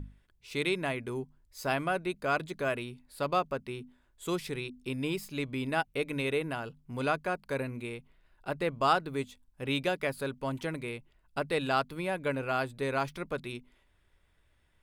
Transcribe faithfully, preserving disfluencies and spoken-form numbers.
ਸ਼੍ਰੀ Naidu, Saeima ਦੀ ਕਾਰਜਕਾਰੀ ਸਭਾਪਤੀ Sushri Inese Libina Egnere ਨਾਲ ਮੁਲਾਕਾਤ ਕਰਨਗੇ ਅਤੇ ਬਾਅਦ ਵਿੱਚ ਰੀਗਾ ਕੈਸਲ ਪਹੁੰਚਣਗੇ ਅਤੇ ਲਾਤਵੀਆ ਗਣਰਾਜ ਦੇ ਰਾਸ਼ਟਰਪਤੀ